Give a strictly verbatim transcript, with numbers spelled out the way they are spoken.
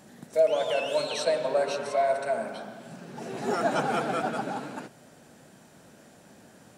Felt like I'd won the same election five times.